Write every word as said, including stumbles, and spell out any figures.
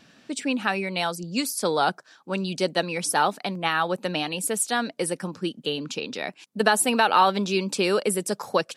between how your nails used to look when you did them yourself and now with the Mani system is a complete game changer. The best thing about Olive and June too is it's a quick